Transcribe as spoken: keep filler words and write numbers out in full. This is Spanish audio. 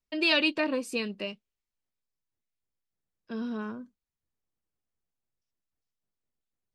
día ahorita reciente. Ajá.